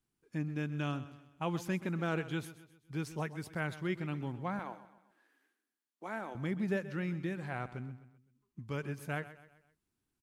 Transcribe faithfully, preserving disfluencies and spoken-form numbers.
And then uh, I was thinking about it just, just like this past week, and I'm going, wow, wow, maybe that dream did happen, but it's act,